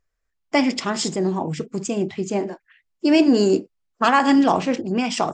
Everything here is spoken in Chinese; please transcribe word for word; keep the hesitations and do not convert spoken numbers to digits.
但是长时间的话，我是不建议推荐的，因为你麻辣烫你老是里面少